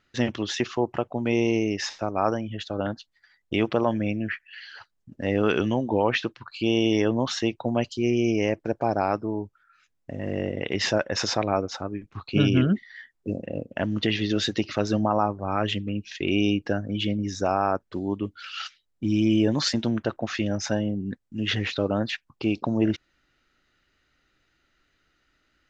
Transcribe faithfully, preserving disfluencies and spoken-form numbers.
exemplo, se for para comer salada em restaurante, eu pelo menos é, eu, eu não gosto porque eu não sei como é que é preparado é, essa, essa salada, sabe? Porque Uhum. é, é, muitas vezes você tem que fazer uma lavagem bem feita, higienizar tudo. E eu não sinto muita confiança em- nos restaurantes, porque como eles